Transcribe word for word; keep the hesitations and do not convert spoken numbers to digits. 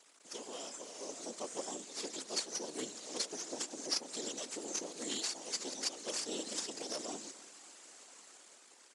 contemporain. Ce qui se passe aujourd'hui, parce que je pense qu'on peut chanter la nature aujourd'hui sans rester dans un passé qui était là-bas.